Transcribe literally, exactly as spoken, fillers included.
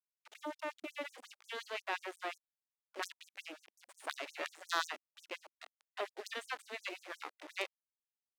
feels like that is like not keeping society. It's not. It's just not something that you hear about, right?